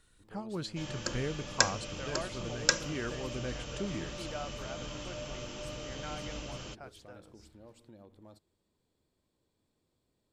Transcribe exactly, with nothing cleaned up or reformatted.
How was he to bear the cost of this for the next year or the next two years? You're not going to want to touch those.